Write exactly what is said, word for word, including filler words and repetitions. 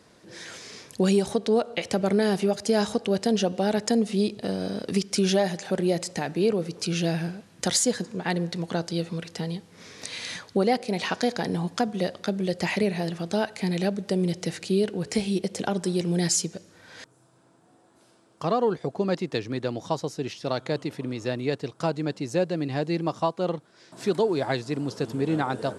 وهي خطوة اعتبرناها في وقتها خطوة جبارة في في اتجاه حريات التعبير وفي اتجاه ترسيخ معالم الديمقراطية في موريتانيا. ولكن الحقيقة أنه قبل قبل تحرير هذا الفضاء كان لابد من التفكير وتهيئة الأرضية المناسبة. قرار الحكومة تجميد مخصص الاشتراكات في الميزانيات القادمة زاد من هذه المخاطر في ضوء عجز المستثمرين عن